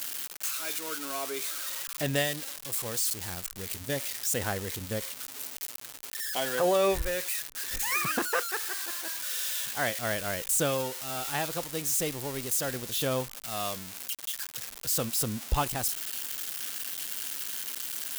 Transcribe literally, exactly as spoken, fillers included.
Hi, Jordan and Robbie. And then, of course, we have Rick and Vic. Say hi, Rick and Vic. Hi, Rick. Hello, Vic. all right, all right, all right. So uh, I have a couple things to say before we get started with the show. Um, some some podcast